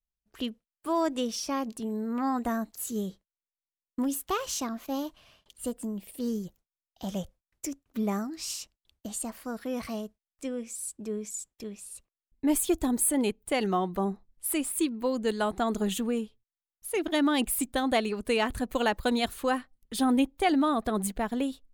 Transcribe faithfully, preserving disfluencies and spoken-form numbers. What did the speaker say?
plus beau des chats du monde entier. Moustache, en fait, c'est une fille. Elle est toute blanche et sa fourrure est douce, douce, douce. Monsieur Thompson est tellement bon. C'est si beau de l'entendre jouer. C'est vraiment excitant d'aller au théâtre pour la première fois. J'en ai tellement entendu parler.